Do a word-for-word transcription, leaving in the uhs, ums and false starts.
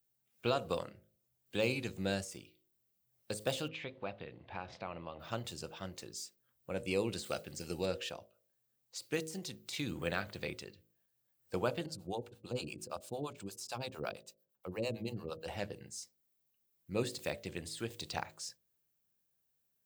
Bloodborne, Blade of Mercy. A special trick weapon passed down among hunters of hunters, one of the oldest weapons of the workshop. Splits into two when activated. The weapon's warped blades are forged with siderite, a rare mineral of the heavens. Most effective in swift attacks.